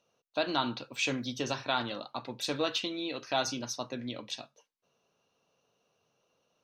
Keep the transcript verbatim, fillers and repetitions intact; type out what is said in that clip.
Fernand ovšem dítě zachránil a po převlečení odchází na svatební obřad.